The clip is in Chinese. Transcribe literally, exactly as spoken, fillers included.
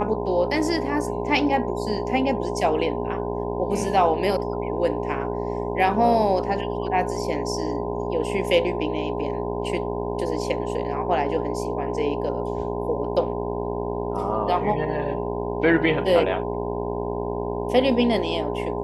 不多，但是他他应该不是他应该不是教练啦，我不知道，我没有特别问他。然后他就说他之前是有去菲律宾那一边去就是潜水，然后后来就很喜欢这一个活动。啊，然后菲律宾很漂亮。菲律宾的你也有去过？